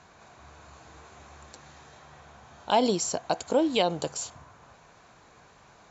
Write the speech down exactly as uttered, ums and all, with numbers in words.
алиса открой яндекс